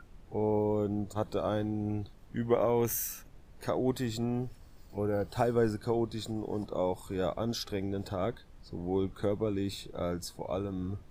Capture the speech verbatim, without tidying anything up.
und hatte einen überaus chaotischen oder teilweise chaotischen und auch ja anstrengenden Tag, sowohl körperlich als vor allem